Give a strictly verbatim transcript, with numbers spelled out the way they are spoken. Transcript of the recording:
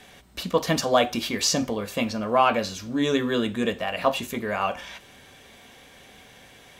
people tend to like to hear simpler things, and the Ragas is really, really good at that. It helps you figure out